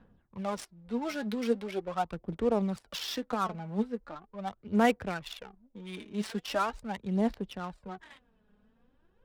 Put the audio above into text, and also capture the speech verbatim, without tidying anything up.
У нас дуже-дуже-дуже багата культура, у нас шикарна музика, вона найкраща. І, і сучасна, і не сучасна.